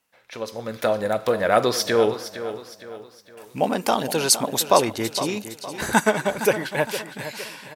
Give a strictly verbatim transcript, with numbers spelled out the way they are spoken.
Čo vás momentálne naplňa radosťou? Momentálne to, že sme uspali deti. Takže